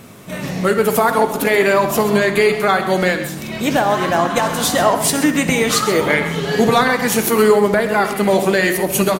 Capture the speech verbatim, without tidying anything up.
Maar u bent al vaker opgetreden op zo'n uh, gay pride moment? Jawel, jawel. Ja, het is absoluut de eerste keer. Nee. Hoe belangrijk is het voor u om een bijdrage te mogen leveren op zo'n dag?